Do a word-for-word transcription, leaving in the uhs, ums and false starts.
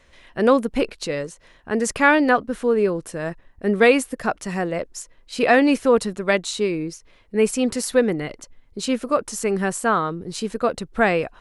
and all the pictures, and as Karen knelt before the altar and raised the cup to her lips, she only thought of the red shoes, and they seemed to swim in it, and she forgot to sing her psalm, and she forgot to pray